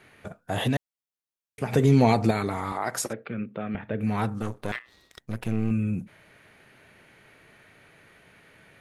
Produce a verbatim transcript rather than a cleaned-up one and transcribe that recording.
احنا مش محتاجين معادلة، على عكسك انت محتاج معادلة وبتاع. لكن